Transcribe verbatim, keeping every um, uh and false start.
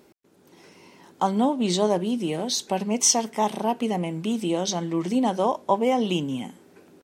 El nou visor de vídeos permet cercar ràpidament vídeos en l'ordinador o bé en línia.